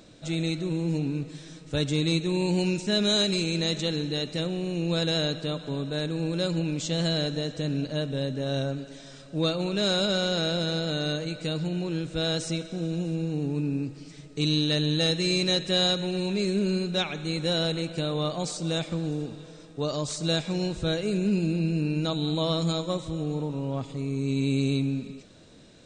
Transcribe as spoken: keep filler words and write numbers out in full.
فجلدوهم فاجلدوهم ثمانين جلدة ولا تقبلوا لهم شهادة أبدا وأولئك هم الفاسقون إلا الذين تابوا من بعد ذلك وأصلحوا وأصلحوا فإن الله غفور رحيم.